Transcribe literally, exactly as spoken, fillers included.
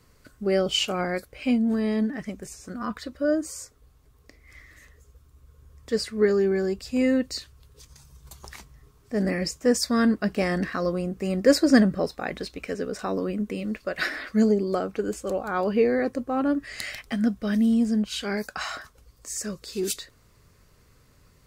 whale shark, penguin. I think this is an octopus. Just really, really cute. Then there's this one, again, Halloween themed. This was an impulse buy just because it was Halloween themed, but I really loved this little owl here at the bottom. And the bunnies and shark, oh, so cute.